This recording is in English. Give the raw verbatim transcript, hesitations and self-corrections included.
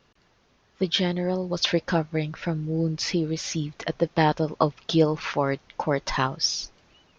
The general was recovering from wounds he received at the Battle of Guilford Court House.